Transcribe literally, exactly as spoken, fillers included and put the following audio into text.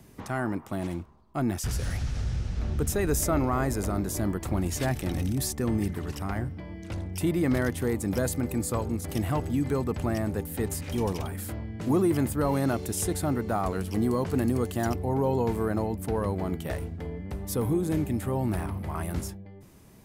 Retirement planning, unnecessary. But say the sun rises on December twenty-second and you still need to retire? T D Ameritrade's investment consultants can help you build a plan that fits your life. We'll even throw in up to six hundred dollars when you open a new account or roll over an old four oh one K. So who's in control now, Lions?